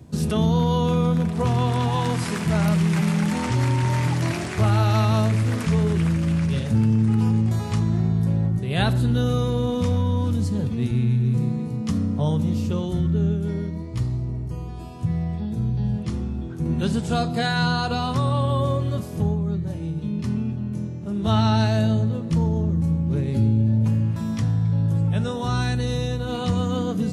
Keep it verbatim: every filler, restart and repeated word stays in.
Storm across the valley, clouds are rolling again. The afternoon is heavy on your shoulder. There's a truck out on the four lane, a mile or more away, and the whining of his